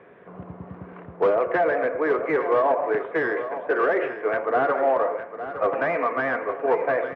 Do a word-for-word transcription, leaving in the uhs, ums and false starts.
Well, tell him that we'll give awfully serious consideration to him, but I don't want to name a man before passing.